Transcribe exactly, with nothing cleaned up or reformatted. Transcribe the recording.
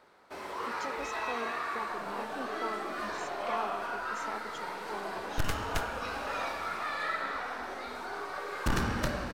He took his plate like a Northern foe and scowled at the savagery of the lavish.